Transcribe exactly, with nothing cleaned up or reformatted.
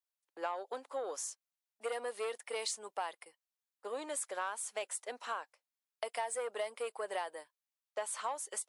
Lau und groß. Grama verde cresce no parque. Grünes Gras wächst im Park. A casa é branca e quadrada. Das Haus ist